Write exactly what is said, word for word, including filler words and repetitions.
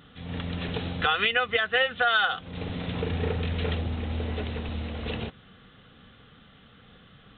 Camino Piacenza.